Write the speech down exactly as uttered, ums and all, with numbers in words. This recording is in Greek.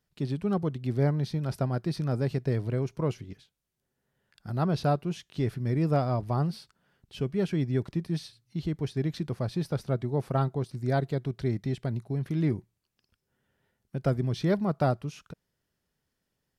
και ζητούν από την κυβέρνηση να σταματήσει να δέχεται Εβραίους πρόσφυγες. Ανάμεσά τους και η εφημερίδα Avance, της οποίας ο ιδιοκτήτης είχε υποστηρίξει το φασίστα στρατηγό Φράνκο στη διάρκεια του τριετή Ισπανικού εμφυλίου. Με τα δημοσιεύματά τους